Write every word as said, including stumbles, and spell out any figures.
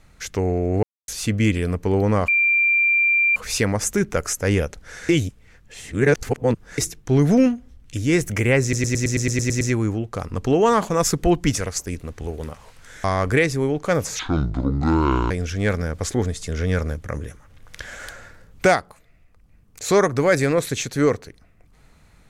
что у вас в Сибири на Полуунах все мосты так стоят. Эй, есть Плывун, есть грязевый вулкан. На Полуунах у нас и полпитера стоит на Полуунах. А грязевый вулкан — это совершенно другая инженерная, по сложности инженерная проблема. Так, сорок два девяносто четыре.